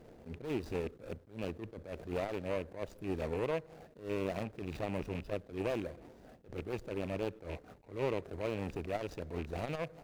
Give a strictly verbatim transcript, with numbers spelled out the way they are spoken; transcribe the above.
imprese, prima di tutto per creare nuovi posti di lavoro e anche diciamo su un certo livello. E per questo abbiamo detto coloro che vogliono insediarsi a Bolzano